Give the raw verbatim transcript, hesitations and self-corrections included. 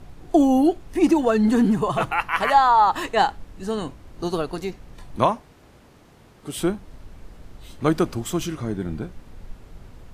오, 비디오 완전 좋아. 가자. 야, 유선우, 너도 갈 거지? 나? 글쎄, 나 이따 독서실 가야 되는데.